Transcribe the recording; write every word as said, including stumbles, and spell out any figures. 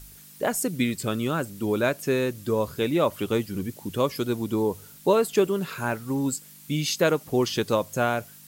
دست بریتانیا از دولت داخلی آفریقای جنوبی کوتاه شده بود و باعث شد اون هر روز بیشتر و پرشتابتر